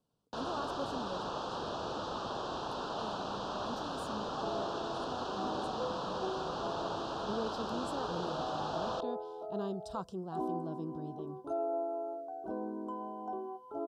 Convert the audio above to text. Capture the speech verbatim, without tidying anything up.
I'm the last person to live out here. And going to the I'm Rachel Deesa, I'm the editor, and I'm talking, laughing, loving, breathing.